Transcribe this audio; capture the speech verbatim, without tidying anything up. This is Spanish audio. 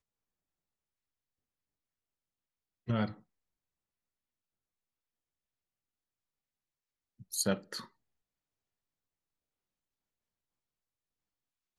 Claro, exacto.